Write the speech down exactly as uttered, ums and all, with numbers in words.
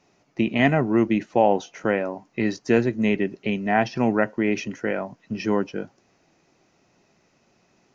The Anna Ruby Falls Trail is designated a National Recreation Trail in Georgia.